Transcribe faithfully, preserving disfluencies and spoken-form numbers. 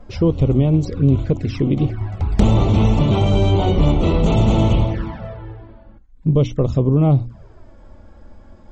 شو ترمنځ نښتې شوي دي. بشپړ خبرونه